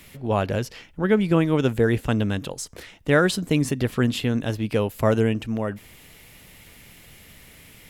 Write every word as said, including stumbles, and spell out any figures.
W A does, and we're going to be going over the very fundamentals. There are some things that differentiate them as we go farther into more